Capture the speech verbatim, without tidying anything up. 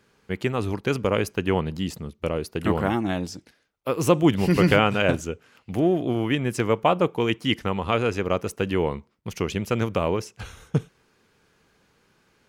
Які нас гурти збирають стадіони, дійсно збирають стадіони. Океан Ельзи. Забудьмо про Океан Ельзи. Був у Вінниці випадок, коли Тік намагався зібрати стадіон. Ну що ж, їм це не вдалося.